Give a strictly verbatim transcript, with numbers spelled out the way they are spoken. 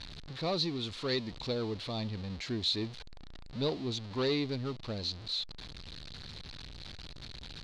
Because he was afraid that Claire would find him intrusive, Milt was grave in her presence.